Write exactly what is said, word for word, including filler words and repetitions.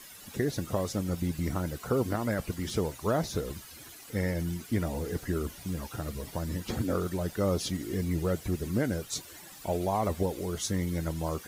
Kaysen caused them to be behind a curve. Now they have to be so aggressive. And, you know, if you're, you know, kind of a financial nerd like us you, and you read through the minutes, a lot of what we're seeing in the market